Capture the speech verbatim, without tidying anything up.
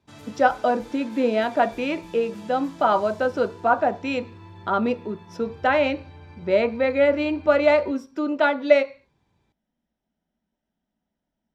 तुमच्या अर्थीक ध्येयां खातीर एकदम फावो तो सोदपा खातीर आमी उत्सुकतायेन वेगवेगळे रीण पर्याय उस्तून काडले.